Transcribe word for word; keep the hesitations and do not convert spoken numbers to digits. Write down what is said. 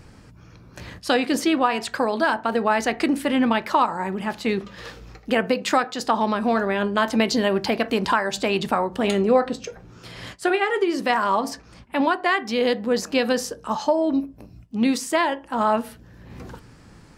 So you can see why it's curled up. Otherwise, I couldn't fit it into my car. I would have to get a big truck just to haul my horn around, not to mention that it would take up the entire stage if I were playing in the orchestra. So we added these valves, and what that did was give us a whole new set of